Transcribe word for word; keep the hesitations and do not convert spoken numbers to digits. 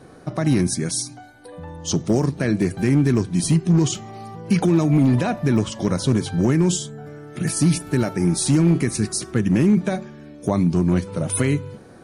apariencias. Soporta el desdén de los discípulos y con la humildad de los corazones buenos, resiste la tensión que se experimenta cuando nuestra fe